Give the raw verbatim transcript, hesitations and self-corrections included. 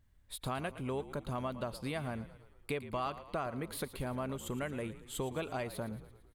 ਸਥਾਨਕ ਲੋਕ ਕਥਾਵਾਂ ਦੱਸਦੀਆਂ ਹਨ ਕਿ ਬਾਘ ਧਾਰਮਿਕ ਸਿੱਖਿਆਵਾਂ ਨੂੰ ਸੁਣਨ ਲਈ ਸੋਗਲ ਆਏ ਸਨ।